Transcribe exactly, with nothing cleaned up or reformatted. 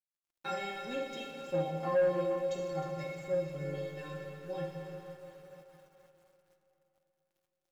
Waiting from early to nothing from Marina one.